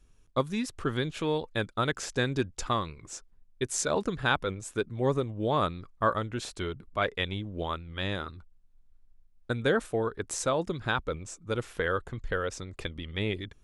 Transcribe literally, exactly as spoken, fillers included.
Of these provincial and unextended tongues, it seldom happens that more than one are understood by any one man, and therefore it seldom happens that a fair comparison can be made.